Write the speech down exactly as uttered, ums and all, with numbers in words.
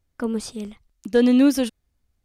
comme au ciel. Donne-nous